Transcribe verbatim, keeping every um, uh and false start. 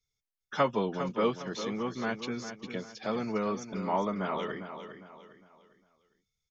Covell won both her singles matches against Helen Wills and Molla Mallory.